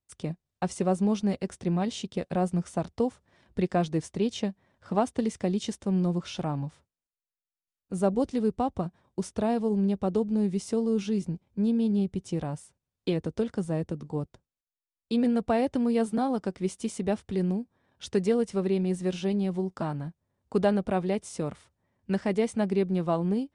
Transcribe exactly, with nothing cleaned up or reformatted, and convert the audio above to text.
а всевозможные экстремальщики разных сортов при каждой встрече хвастались количеством новых шрамов. Заботливый папа устраивал мне подобную веселую жизнь не менее пяти раз, и это только за этот год. Именно поэтому я знала, как вести себя в плену, что делать во время извержения вулкана, куда направлять серф, находясь на гребне волны,